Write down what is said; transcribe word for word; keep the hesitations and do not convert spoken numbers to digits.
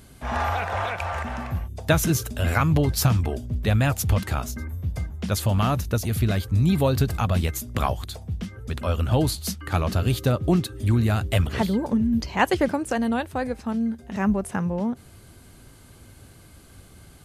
Das ist Rambo Zambo, der März-Podcast. Das Format, das ihr vielleicht nie wolltet, aber jetzt braucht. Mit euren Hosts Carlotta Richter und Julia Emrich. Hallo und herzlich willkommen zu einer neuen Folge von Rambo Zambo.